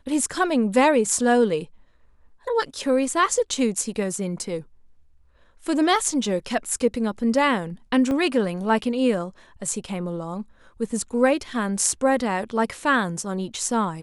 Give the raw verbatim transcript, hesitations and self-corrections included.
but he's coming very slowly. And what curious attitudes he goes into! For the messenger kept skipping up and down and wriggling like an eel as he came along, with his great hands spread out like fans on each side.